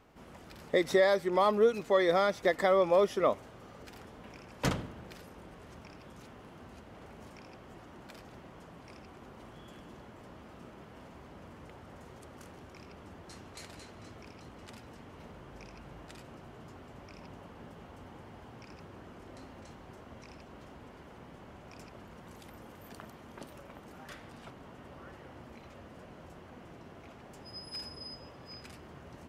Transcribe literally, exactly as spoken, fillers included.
Hey Chaz, your mom rooting for you, huh? She got kind of emotional.